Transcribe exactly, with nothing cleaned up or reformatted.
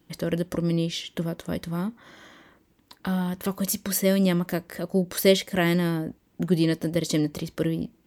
история да промениш това, това и това. А, това, което си посел, няма как. Ако го посееш края на годината, да речем на тридесет и първи